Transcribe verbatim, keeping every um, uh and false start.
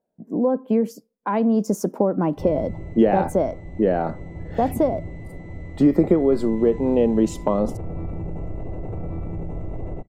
look, you're, I need to support my kid. Yeah. That's it. Yeah. That's it. Do you think it was written in response